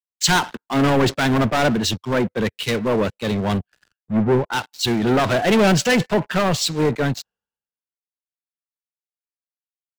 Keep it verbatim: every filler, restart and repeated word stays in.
Tap, I don't always bang on about it, but it's a great bit of kit, well worth getting one. You will absolutely love it. Anyway, on today's podcast, we're going to